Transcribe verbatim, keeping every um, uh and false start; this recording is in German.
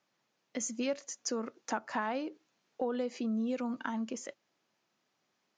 Es wird zur Takai-Olefinierung eingesetzt.